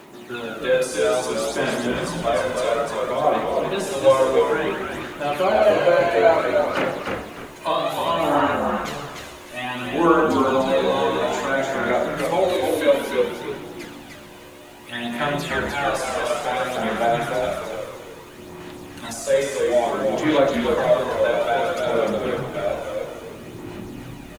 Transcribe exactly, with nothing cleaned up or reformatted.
The dead cells will spend minutes fighting outside our body. This is the water we drink. Now, if I go back out unarmed and words are the only law that attraction, totally filthy, and comes to your house and has bath in your bathtub, and I say to the water, would you like to look out at that bathtub and put it in the bathtub?